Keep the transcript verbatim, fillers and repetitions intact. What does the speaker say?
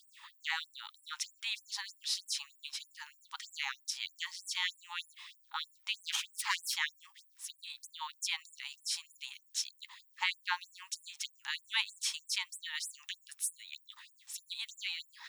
还有呢，呃，这个地发生什么事情，以前可能不太了解，但是现在因为呃地的去参加，所以就建立了一个新的连接。还有刚刚用自己讲的，因为疫情限制了行动的自由，所以一堆